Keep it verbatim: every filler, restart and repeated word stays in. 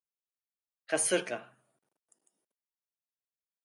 Kasırga…